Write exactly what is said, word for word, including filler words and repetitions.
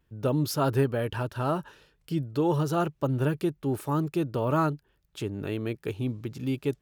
दम साधे बैठा था कि दो हज़ार पंद्रह के तूफ़ान के दौरान चेन्नई में कहीं बिजली के